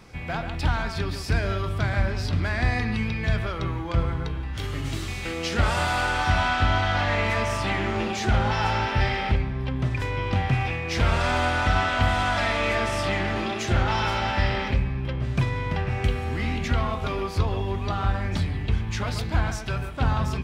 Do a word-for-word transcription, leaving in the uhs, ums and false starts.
Baptize yourself as a man you never were. Try, yes you try. Try, yes you try. Redraw those old lines you trespassed a thousand